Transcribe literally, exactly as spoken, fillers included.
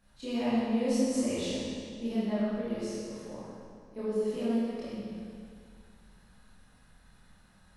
She had a new sensation. He had never produced it before. It was the feeling of danger.